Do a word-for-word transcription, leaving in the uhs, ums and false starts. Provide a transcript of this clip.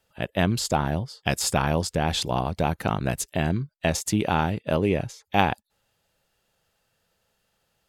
at mstiles at stiles dash law dot com. That's M S T I L E S at